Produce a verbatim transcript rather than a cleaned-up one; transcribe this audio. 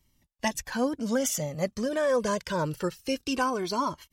That's code LISTEN at Blue Nile dot com for fifty dollars off.